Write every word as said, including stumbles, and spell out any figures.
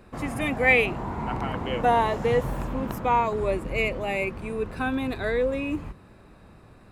She's doing great. Uh-huh, good. But this food spot was it. Like, you would come in early